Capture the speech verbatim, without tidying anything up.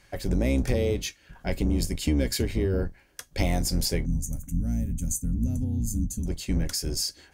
Back to the main page, I can use the Q mixer here, pan some signals left and right, adjust their levels until the Q mix is